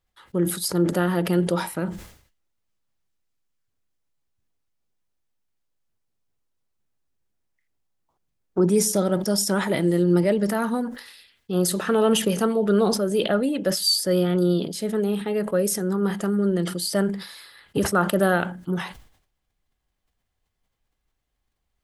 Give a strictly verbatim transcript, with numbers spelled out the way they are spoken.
والفستان بتاعها كان تحفة. ودي استغربتها الصراحة، لأن المجال بتاعهم يعني سبحان الله مش بيهتموا بالنقطة دي قوي، بس يعني شايفة ان هي حاجة كويسة ان هم اهتموا ان الفستان يطلع كده